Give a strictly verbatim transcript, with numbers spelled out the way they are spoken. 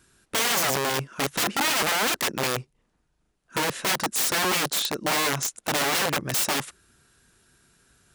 Basically, I thought he laughed at me. I felt it so much at last that I laughed at myself.